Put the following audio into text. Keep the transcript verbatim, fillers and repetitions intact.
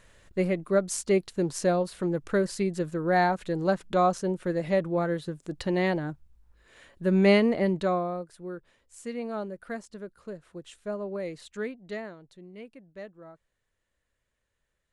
They had grub-staked themselves from the proceeds of the raft and left Dawson for the headwaters of the Tanana. The men and dogs were sitting on the crest of a cliff which fell away straight down to naked bedrock.